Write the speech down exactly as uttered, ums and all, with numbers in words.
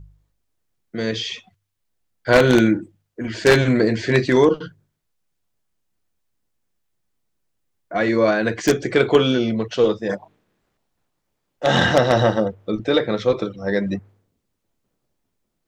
ماشي. هل الفيلم انفينيتي وور؟ ايوه انا كسبت كده كل الماتشات يعني. قلت لك انا شاطر في الحاجات دي.